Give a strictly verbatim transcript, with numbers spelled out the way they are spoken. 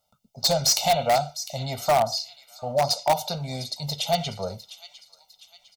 The terms Canada and New France were once often used interchangeably.